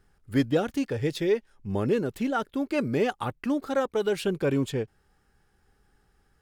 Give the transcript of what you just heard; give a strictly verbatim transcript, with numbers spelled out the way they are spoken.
વિદ્યાર્થી કહે છે, મને નથી લાગતું કે મેં આટલું ખરાબ પ્રદર્શન કર્યું છે.